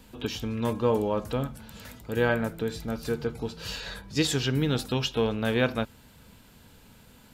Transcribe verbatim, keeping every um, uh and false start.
Точно многовато. Реально, то есть на цвет и вкус. Здесь уже минус того, что, наверное...